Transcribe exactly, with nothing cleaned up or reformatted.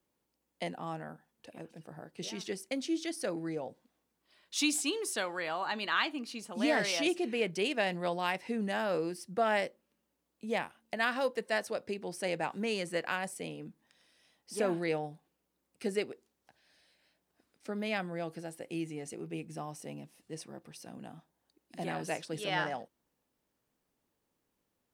an honor to yes. open for her because yeah. she's just, and she's just so real. She seems so real. I mean, I think she's hilarious. Yeah, she could be a diva in real life. Who knows? But yeah. And I hope that that's what people say about me is that I seem so yeah. real. Because it, for me, I'm real because that's the easiest. It would be exhausting if this were a persona and yes. I was actually someone yeah. else.